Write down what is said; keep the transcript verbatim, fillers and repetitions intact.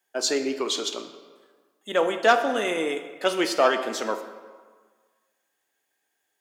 that same ecosystem? You know, we definitely, because we started consumer